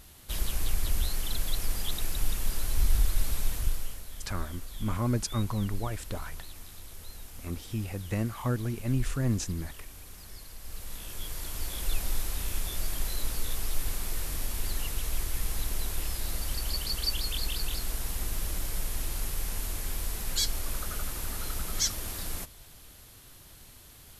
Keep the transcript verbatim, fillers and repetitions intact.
Time, Muhammad's uncle and wife died, and he had then hardly any friends in Mecca.